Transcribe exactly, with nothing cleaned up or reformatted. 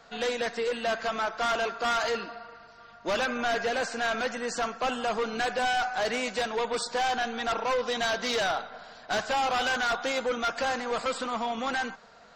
الليلة إلا كما قال القائل: ولما جلسنا مجلسا طله الندى أريجا وبستانا من الروض ناديا، أثار لنا طيب المكان وحسنه منى